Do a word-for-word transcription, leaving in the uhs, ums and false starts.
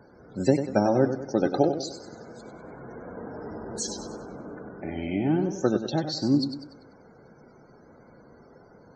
Vic Ballard for the Colts. And for the Texans,